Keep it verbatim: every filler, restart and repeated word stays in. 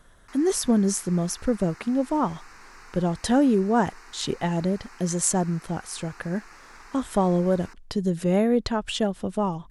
And this one is the most provoking of all. But I'll tell you what," she added, as a sudden thought struck her, "I'll follow it up to the very top shelf of all,